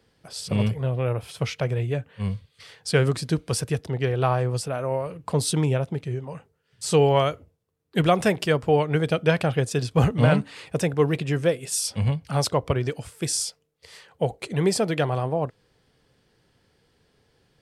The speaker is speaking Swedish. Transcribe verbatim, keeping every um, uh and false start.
Mm. En av deras första grejer. Mm. Så jag har vuxit upp och sett jättemycket grejer live och sådär. Och konsumerat mycket humor. Så ibland tänker jag på, nu vet jag, det här kanske är ett sidospår, mm. men jag tänker på Ricky Gervais. Mm. Han skapade ju The Office. Och nu minns jag inte hur gammal han var.